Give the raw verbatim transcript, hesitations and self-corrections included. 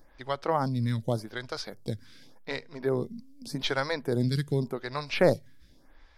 ventiquattro anni, ne ho quasi trentasette e mi devo sinceramente rendere conto che non c'è